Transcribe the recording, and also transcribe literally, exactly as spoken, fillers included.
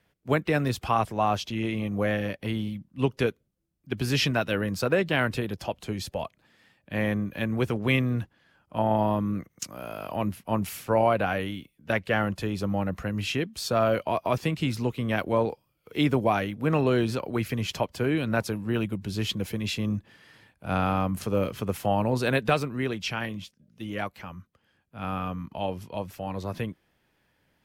went down this path last year in where he looked at the position that they're in. So they're guaranteed a top two spot. And and with a win um, uh, on on Friday, that guarantees a minor premiership. So I, I think he's looking at, well, either way, win or lose, we finish top two, and that's a really good position to finish in um, for the for the finals. And it doesn't really change the outcome um, of of finals. I think